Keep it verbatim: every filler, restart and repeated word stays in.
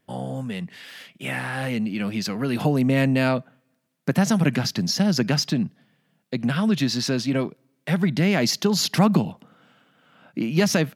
home, and yeah, and you know, he's a really holy man now. But that's not what Augustine says. Augustine acknowledges, he says, you know, every day I still struggle. Yes, I've